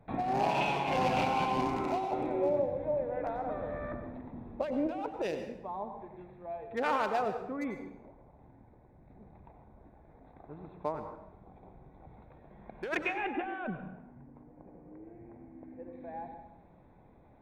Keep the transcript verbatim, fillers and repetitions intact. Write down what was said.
Like nothing. You bounced it just right. God, that was sweet. This is fun. Do it again, Tom! Hit it back.